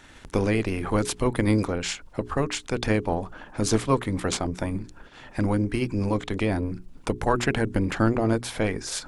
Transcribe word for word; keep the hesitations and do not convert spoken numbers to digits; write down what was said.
The lady, who had spoken English, approached the table as if looking for something, and when Beaton looked again, the portrait had been turned on its face,